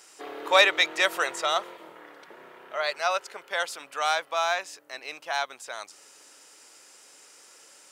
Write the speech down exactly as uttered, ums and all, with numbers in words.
Quite a big difference, huh? All right, now let's compare some drive-bys and in-cabin sounds.